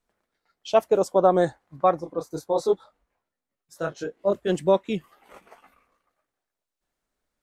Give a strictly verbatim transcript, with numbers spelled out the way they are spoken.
Szafkę rozkładamy w bardzo prosty sposób. Wystarczy odpiąć boki